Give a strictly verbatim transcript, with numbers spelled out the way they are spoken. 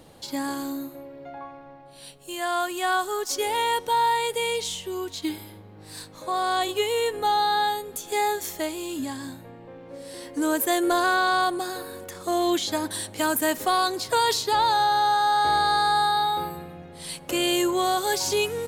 摇摇洁白的树枝，花雨满天飞扬，落在妈妈头上，飘在房车上，给我幸